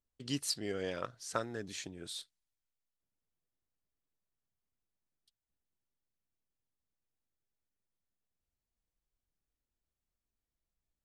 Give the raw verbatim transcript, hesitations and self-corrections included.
Gitmiyor ya. Sen ne düşünüyorsun?